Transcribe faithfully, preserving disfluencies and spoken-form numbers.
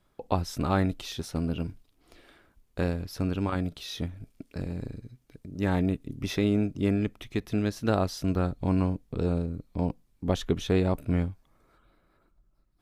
Aslında aynı kişi sanırım. Ee, sanırım aynı kişi. Ee, Yani bir şeyin yenilip tüketilmesi de aslında onu e, o başka bir şey yapmıyor.